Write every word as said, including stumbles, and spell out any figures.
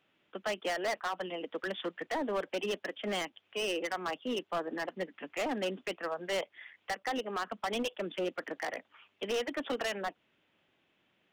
துப்பாக்கியால காவல் நிலையத்துக்குள்ள சுட்டுட்டு அது ஒரு பெரிய பிரச்சனைக்கு இடமாகி இப்போ அது நடந்துகிட்டு இருக்கு. அந்த இன்ஸ்பெக்டர் வந்து தற்காலிகமாக பணி நீக்கம் செய்யப்பட்டிருக்காரு. இது எதுக்கு சொல்றேன்னா,